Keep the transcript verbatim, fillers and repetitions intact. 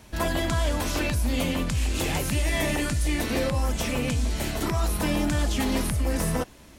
Понимаю в жизни, я верю тебе очень, просто иначе нет смысла.